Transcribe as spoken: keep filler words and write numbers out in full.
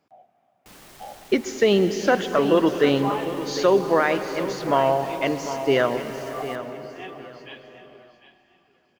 It seemed such a little thing, so bright and small and still.